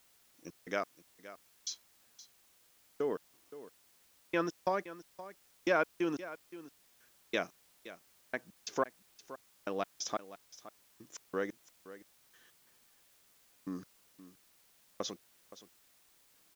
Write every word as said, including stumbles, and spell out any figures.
and check out and check out door door on this podcast on this podcast. Yeah, I'm doing this. Yeah, I'm doing this. Yeah, yeah. It's Friday. It's Friday. My last time. Last time. For regular. For regular. Mm, mm. Russell. Russell.